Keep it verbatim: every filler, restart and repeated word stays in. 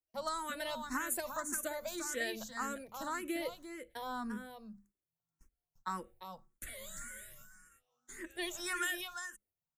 Hello, I'm gonna pass out from starvation. Um, can I get, um, um, out, out. There's E M S.